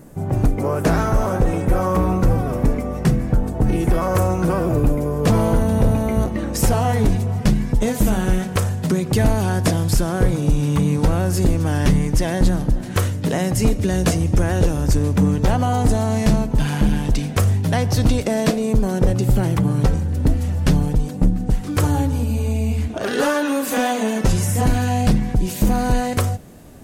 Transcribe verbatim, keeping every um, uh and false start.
But that one, it don't go. It don't go. Sorry if I break your heart, I'm sorry. It wasn't my intention. Plenty, plenty pressure to put diamonds on your body. Night to the early morning, the five money, money, money. Alone with decide if I